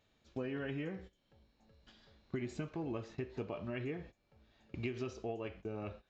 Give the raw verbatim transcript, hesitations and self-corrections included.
play right here. Pretty simple. Let's hit the button right here. It gives us all like the